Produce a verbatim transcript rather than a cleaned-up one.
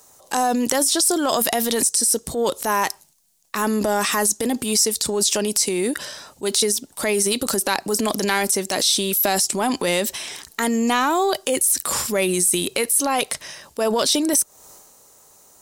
Um, there's just a lot of evidence to support that Amber has been abusive towards Johnny too, which is crazy because that was not the narrative that she first went with. And now it's crazy. It's like we're watching this